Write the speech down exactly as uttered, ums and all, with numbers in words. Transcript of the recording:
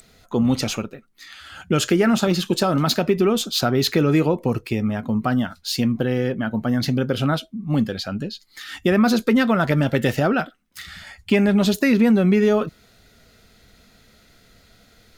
con mucha suerte. Los que ya nos habéis escuchado en más capítulos, sabéis que lo digo porque me acompaña siempre, me acompañan siempre personas muy interesantes. Y además es peña con la que me apetece hablar. Quienes nos estéis viendo en vídeo,